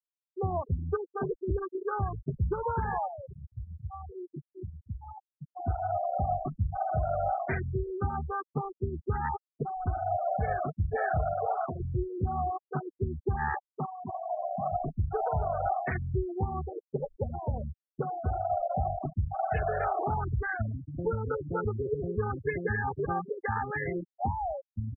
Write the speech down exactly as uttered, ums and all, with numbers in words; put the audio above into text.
Lord, don't say it to you, Lord. Come on. If you love a funky track, yeah, yeah. If you love a funky track, come on. If you want to get down, give it a horse down. Well, there's gonna be a big out, young guy.